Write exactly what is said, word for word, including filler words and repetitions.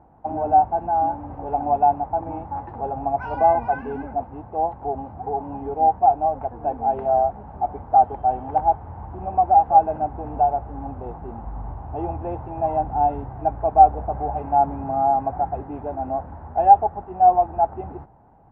Wala ka na, walang wala na kami, walang mga trabaho, pandemic na dito, buong, buong Europa, no? That time ay uh, apektado tayong lahat. Sino mag-aakala na doon darating yung blessing? Na yung blessing na yan ay nagpabago sa buhay naming mga magkakaibigan, ano? Kaya ako po tinawag na Team